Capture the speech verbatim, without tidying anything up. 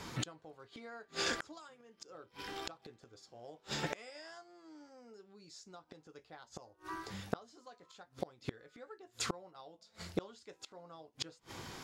jump over here, climb into, or duck into this hole, and we snuck into the castle. Now this is like a checkpoint here. If you ever get thrown out, you'll just get thrown out just